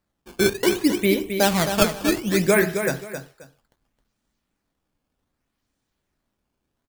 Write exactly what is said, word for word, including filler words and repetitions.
Occupé par un trophée de golf.